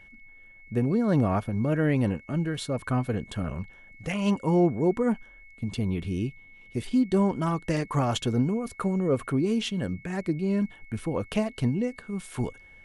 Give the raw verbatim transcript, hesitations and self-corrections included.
Then wheeling off and muttering in an under self-confident tone, "Dang old Roper," continued he, "if he don't knock that cross to the north corner of creation and back again before a cat can lick her foot."